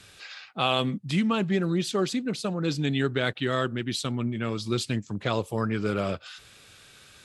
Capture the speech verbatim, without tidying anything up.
Um, do you mind being a resource, even if someone isn't in your backyard, maybe someone, you know, is listening from California that, uh,